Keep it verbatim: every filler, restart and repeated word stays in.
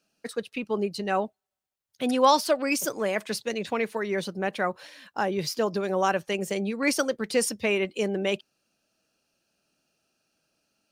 which people need to know. And you also recently, after spending twenty-four years with Metro, uh, you're still doing a lot of things, and you recently participated in the making